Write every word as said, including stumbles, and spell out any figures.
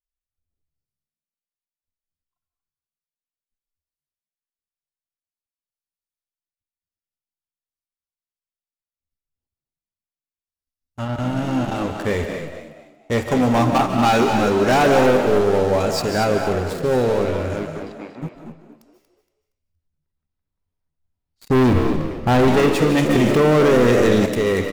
Ah, ok. Es como más ma- ma- madurado o acelado por el sol. Algo así, ¿no? Sí, hay de hecho un escritor, eh, el que